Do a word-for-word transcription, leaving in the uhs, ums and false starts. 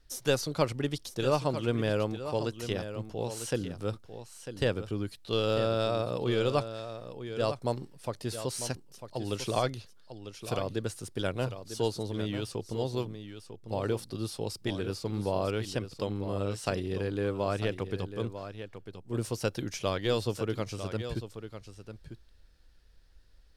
Det som kanskje blir viktigere, det handler mer om kvaliteten på selve T V-produktet å gjøre. Da. Det at man faktisk får sett alle slag fra de beste spillerne. Så, sånn som i U S Open nå, så var det ofte du så spillere som var og kjempet om seier, eller var helt oppe i toppen, hvor du får sett utslaget, og så får du kanskje sett en putt.